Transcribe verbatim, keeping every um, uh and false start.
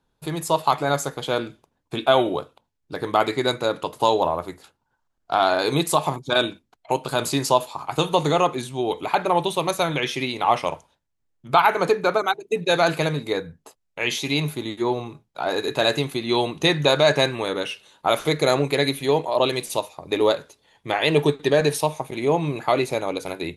في مية صفحه هتلاقي نفسك فشلت في الاول، لكن بعد كده انت بتتطور على فكره. آه، مية صفحه فشلت، حط خمسين صفحه، هتفضل تجرب اسبوع لحد لما توصل مثلا ل عشرين عشرة. بعد ما تبدا بقى معاك تبدا بقى الكلام الجد، عشرين في اليوم، آه، تلاتين في اليوم، تبدا بقى تنمو يا باشا. على فكره ممكن اجي في يوم اقرا لي مية صفحه دلوقتي، مع اني كنت بادئ في صفحه في اليوم من حوالي سنه ولا سنتين.